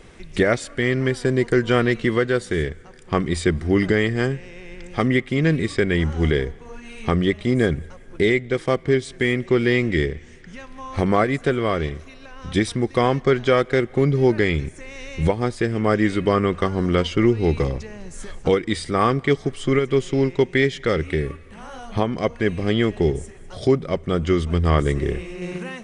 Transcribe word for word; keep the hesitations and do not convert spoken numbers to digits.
क्या स्पेन में से निकल जाने की वजह से हम इसे भूल गए हैं? हम यकीनन इसे नहीं भूले। हम यकीनन एक दफ़ा फिर स्पेन को लेंगे। हमारी तलवारें जिस मुकाम पर जाकर कुंद हो गईं, वहाँ से हमारी ज़ुबानों का हमला शुरू होगा और इस्लाम के खूबसूरत उसूल को पेश करके हम अपने भाइयों को खुद अपना जुज़ बना लेंगे।